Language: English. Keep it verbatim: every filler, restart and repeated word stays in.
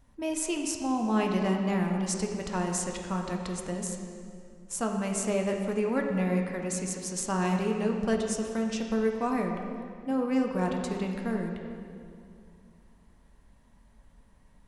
may seem small-minded and narrow to stigmatize such conduct as this. Some may say that for the ordinary courtesies of society, no pledges of friendship are required, no real gratitude incurred.